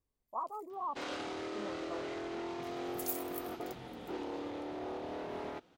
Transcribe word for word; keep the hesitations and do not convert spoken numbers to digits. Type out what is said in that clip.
Why don't you ask?